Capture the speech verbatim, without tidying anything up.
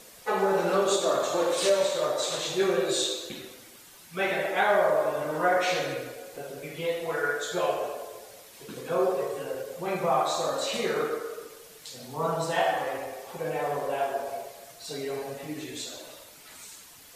Where the nose starts, where the tail starts, what you do is make an arrow in the direction that you get where it's going. If the, nose, if the wing box starts here and runs that way, put an arrow that way so you don't confuse yourself.